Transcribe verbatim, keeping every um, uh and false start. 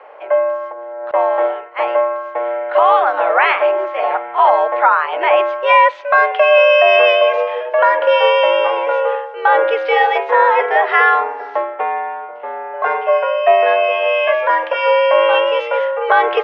Call them apes, call them orangs, they're all primates. Yes, monkeys, monkeys, monkeys still inside the house. Monkeys, monkeys, monkeys, monkeys, monkeys.